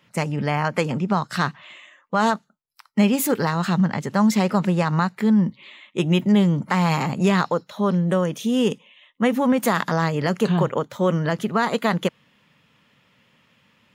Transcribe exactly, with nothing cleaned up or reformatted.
ใจอยู่แล้วแต่อย่างที่บอกค่ะว่าในที่สุดแล้วค่ะมันอาจจะต้องใช้ความพยายามมากขึ้นอีกนิดนึงแต่อย่าอดทนโดยที่ไม่พูดไม่จาอะไรแล้วเก็บกดอดทนแล้วคิดว่าไอ้การเก็บ